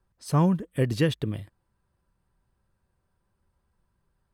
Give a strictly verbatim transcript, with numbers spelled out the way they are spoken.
sound adjust ᱢᱮ